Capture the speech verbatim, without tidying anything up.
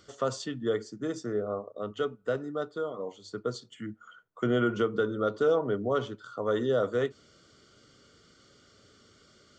facile d'y accéder, c'est un, un job d'animateur. Alors, je ne sais pas si tu connais le job d'animateur, mais moi, j'ai travaillé avec